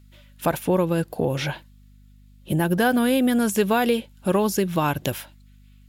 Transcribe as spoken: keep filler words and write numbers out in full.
фарфоровая кожа. Иногда Ноэми называли розой вардов.